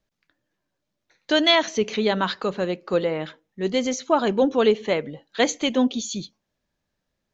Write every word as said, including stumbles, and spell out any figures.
Tonnerre! s'écria Marcof avec colère, le désespoir est bon pour les faibles, restez donc ici.